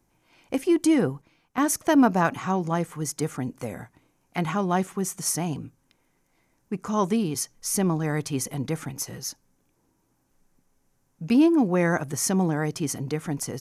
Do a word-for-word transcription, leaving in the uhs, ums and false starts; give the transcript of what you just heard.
If you do, ask them about how life was different there and how life was the same. We call these similarities and differences. Being aware of the similarities and differences